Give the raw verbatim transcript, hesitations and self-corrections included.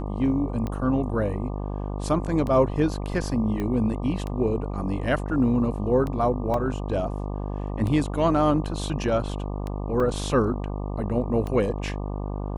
you and Colonel Grey, something about his kissing you in the East Wood on the afternoon of Lord Loudwater's death, and he has gone on to suggest, or assert, I don't know which,